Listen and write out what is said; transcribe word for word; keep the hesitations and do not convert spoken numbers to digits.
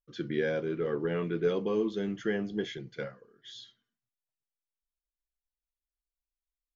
To be added are rounded elbows and transmission towers.